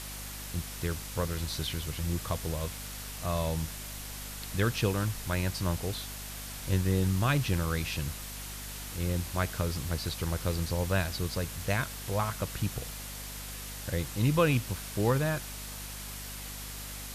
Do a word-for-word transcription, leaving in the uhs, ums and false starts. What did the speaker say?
their brothers and sisters, which I knew a couple of, um, their children, my aunts and uncles, and then my generation, and my cousin, my sister, my cousins, all that. So it's like that block of people, right? Anybody before that,